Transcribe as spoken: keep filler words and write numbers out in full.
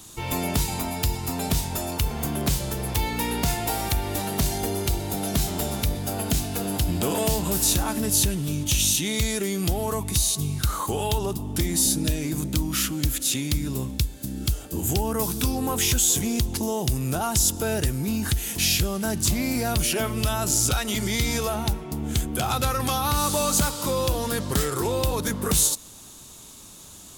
Довго тягнеться ніч, сірий морок і сніг, холод тисне і в душу, і в тіло. Ворог думав, що світло у нас переміг, що надія вже в нас заніміла. Та дарма, бо закони природи прості.